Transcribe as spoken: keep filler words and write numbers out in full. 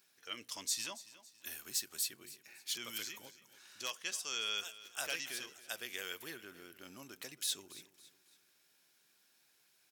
Quand même trente-six ans. Eh oui, c'est possible, oui. De musique, d'orchestre euh, avec, Calypso. Euh, avec euh, oui, le, le, le nom de Calypso, oui.